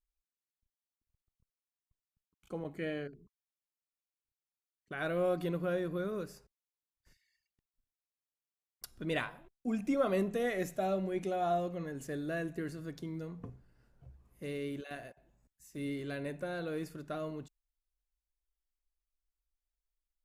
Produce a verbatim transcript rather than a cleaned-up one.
Como que, claro, ¿quién no juega videojuegos? Pues mira, últimamente he estado muy clavado con el Zelda del Tears of the Kingdom. eh, y la, sí, la neta lo he disfrutado mucho.